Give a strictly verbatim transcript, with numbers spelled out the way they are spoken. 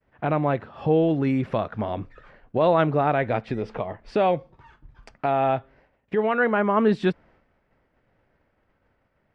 And I'm like, holy fuck, Mom. Well, I'm glad I got you this car. So, uh, if you're wondering, my mom is just